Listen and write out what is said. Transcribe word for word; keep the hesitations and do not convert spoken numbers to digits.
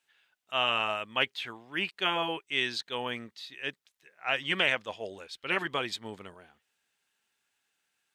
Uh, Mike Tirico is going to. It, uh, you may have the whole list, but everybody's moving around.